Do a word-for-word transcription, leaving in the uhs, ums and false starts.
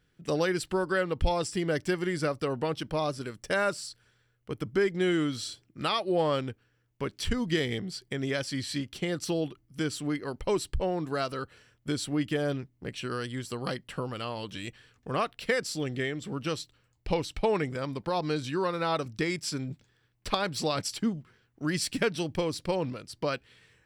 The latest program to pause team activities after a bunch of positive tests. But the big news, not one, but two games in the S E C canceled this week, or postponed rather, this weekend. Make sure I use the right terminology. We're not canceling games, we're just postponing them. The problem is you're running out of dates and time slots to reschedule postponements. But